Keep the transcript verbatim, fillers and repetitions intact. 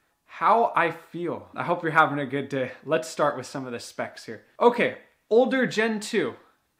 How I feel. I hope you're having a good day. Let's start with some of the specs here. Okay, older Gen two.